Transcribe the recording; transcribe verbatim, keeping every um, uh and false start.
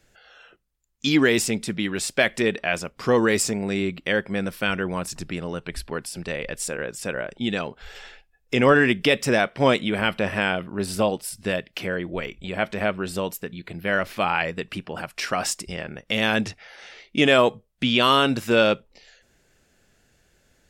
E-racing to be respected as a pro racing league. Eric Min, the founder, wants it to be an Olympic sport someday, et cetera, et cetera. You know, in order to get to that point, you have to have results that carry weight. You have to have results that you can verify, that people have trust in. And, you know, beyond the